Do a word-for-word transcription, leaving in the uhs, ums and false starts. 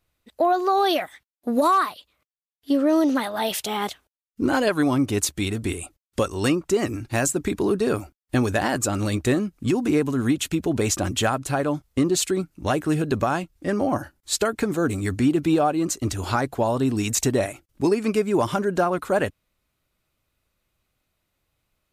or a lawyer. Why? You ruined my life, Dad. Not everyone gets B two B, but LinkedIn has the people who do. And with ads on LinkedIn, you'll be able to reach people based on job title, industry, likelihood to buy, and more. Start converting your B two B audience into high-quality leads today. We'll even give you a one hundred dollars credit.